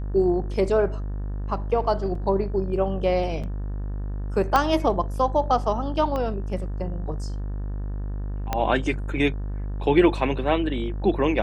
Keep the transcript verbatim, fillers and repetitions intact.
고 계절 바, 바뀌어가지고 버리고 이런 게 그 땅에서 막 썩어가서 환경오염이 계속되는 거지. 아, 아, 이게 그게 거기로 가면 그 사람들이 입고 그런 게